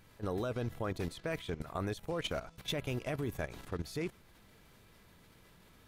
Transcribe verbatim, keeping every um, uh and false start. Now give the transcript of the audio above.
An eleven point inspection on this Porsche, checking everything from safety